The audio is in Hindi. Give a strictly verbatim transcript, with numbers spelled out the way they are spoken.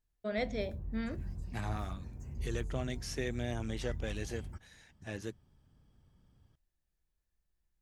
सोने थे। हम्म। हाँ, इलेक्ट्रॉनिक्स से मैं हमेशा पहले से एज ए